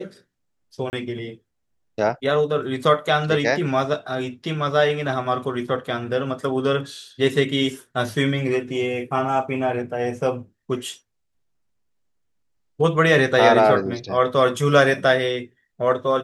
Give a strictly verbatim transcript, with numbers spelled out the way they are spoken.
सोने के लिए। क्या? यार उधर रिसोर्ट के अंदर ठीक है। इतनी मजा इतनी मजा आएगी ना हमारे को रिसोर्ट के अंदर, मतलब उधर जैसे कि स्विमिंग रहती है, खाना पीना रहता है, सब कुछ बहुत बढ़िया रहता है यार सारा रिसोर्ट में। अरेंज्ड है। और तो और झूला रहता है, और तो और